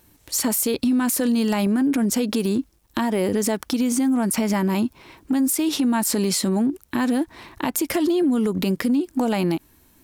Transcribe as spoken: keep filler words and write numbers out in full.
सासे हिमाचलनि लाइमोन रनसायगिरि आरो रोजाबगिरिजों रनसायजानाय मोनसे हिमाचली सुबुं आरो आथिखालनि मुलुग देंखोनि गलायनाय।